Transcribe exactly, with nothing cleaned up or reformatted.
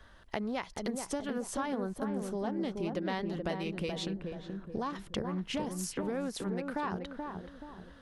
And yet, and instead yet, of the silence and the solemnity demanded by the occasion, laughter and jests arose from the crowd.